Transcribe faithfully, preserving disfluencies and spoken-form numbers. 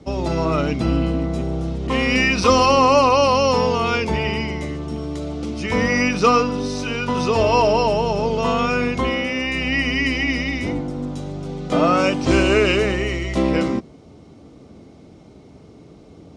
All I need is all I need. Jesus is all I need. I take